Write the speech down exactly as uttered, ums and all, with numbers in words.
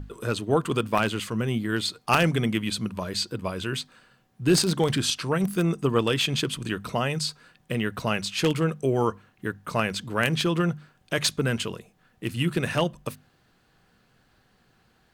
has worked with advisors for many years. I'm going to give you some advice, advisors. This is going to strengthen the relationships with your clients and your clients' children or your clients' grandchildren exponentially. If you can help a